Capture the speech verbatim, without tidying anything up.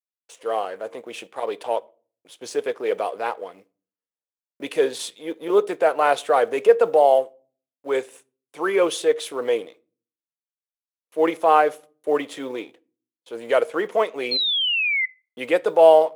drive. I think we should probably talk specifically about that one, because you, you looked at that last drive. They get the ball with three oh six remaining, forty-five forty-two lead. So you got a three-point lead. You get the ball